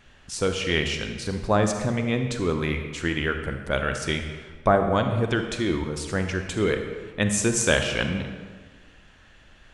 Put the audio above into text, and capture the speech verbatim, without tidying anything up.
Associations implies coming into a league, treaty, or confederacy by one hitherto a stranger to it, and secession